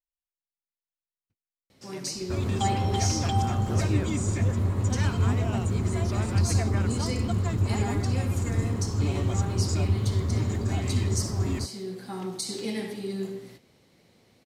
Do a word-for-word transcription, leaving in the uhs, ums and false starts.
Going to invite this to music and our dear friend and Ronnie's manager, David Gutton, is going to come to interview